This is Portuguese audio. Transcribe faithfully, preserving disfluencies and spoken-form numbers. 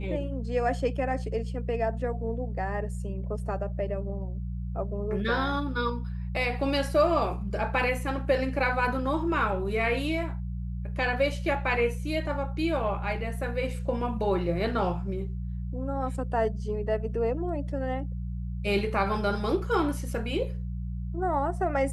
Entendi. Eu achei que era, ele tinha pegado de algum lugar, assim, encostado a pele em algum, algum lugar. Não, não. É, começou aparecendo pelo encravado normal. E aí, cada vez que aparecia, estava pior. Aí dessa vez ficou uma bolha enorme. Nossa, tadinho, e deve doer muito, né? Ele estava andando mancando, você sabia? Nossa, mas